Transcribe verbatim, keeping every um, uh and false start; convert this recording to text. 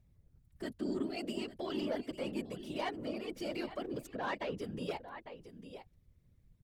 कतूरुएं दी भोली हरकतें गी दिक्खियै मेरे चेह्रे उप्पर मुस्कराहट आई जंदी ऐ।